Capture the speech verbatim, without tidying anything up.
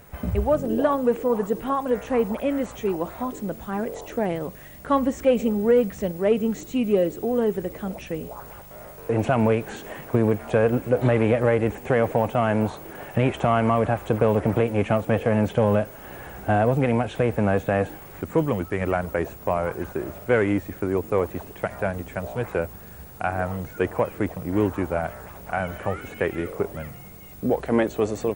It wasn't long before the Department of Trade and Industry were hot on the pirates' trail, confiscating rigs and raiding studios all over the country. In some weeks we would uh, maybe get raided three or four times, and each time I would have to build a complete new transmitter and install it. Uh, I wasn't getting much sleep in those days. The problem with being a land-based pirate is that it's very easy for the authorities to track down your transmitter, and they quite frequently will do that and confiscate the equipment. What commenced was a sort of